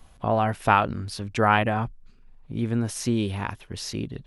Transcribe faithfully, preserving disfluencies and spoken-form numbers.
All our fountains have dried up, even the sea hath receded.